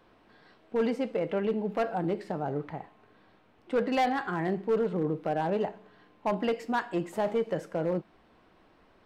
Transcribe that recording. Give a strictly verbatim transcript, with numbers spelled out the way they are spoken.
પોલીસે પેટ્રોલિંગ ઉપર અનેક સવાલ ઉઠાયા. ચોટીલાના આણંદપુર રોડ ઉપર આવેલા કોમ્પ્લેક્સમાં એકસાથે તસ્કરો